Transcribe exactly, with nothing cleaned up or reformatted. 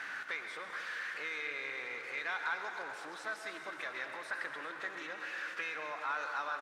penso, eh, era algo confusa, sí, porque había cosas que tú no entendías, pero al avanzar